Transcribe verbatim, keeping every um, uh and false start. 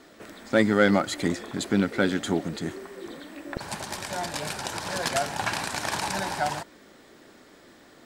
Thank you very much, Keith. It's been a pleasure talking to you. There we go. Here they come.